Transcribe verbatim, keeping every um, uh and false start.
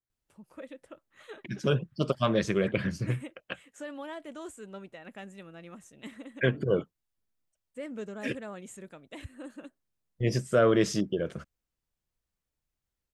超えるとそれちょっと勘弁してくれって感じね。それもらってどうすんのみたいな感じにもなりますしね。全部ドライフラワーにするかみたいな。芸術は嬉しいけどと。